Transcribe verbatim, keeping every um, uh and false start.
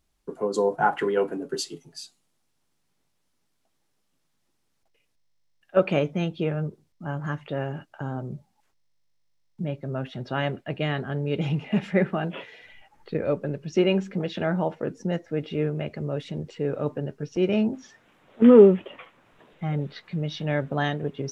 proposal after we open the proceedings. Okay, thank you. I'll have to um, make a motion. So I am again unmuting everyone to open the proceedings. Commissioner Holford Smith, would you make a motion to open the proceedings? Moved. And Commissioner Bland, would you